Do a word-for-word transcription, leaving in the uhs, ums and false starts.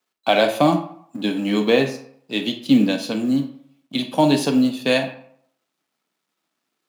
À la fin, devenu obèse et victime d'insomnie, il prend des somnifères